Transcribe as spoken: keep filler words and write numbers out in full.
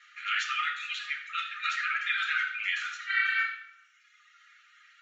A esta hora, ¿cómo se circula por las carreteras de la comunidad?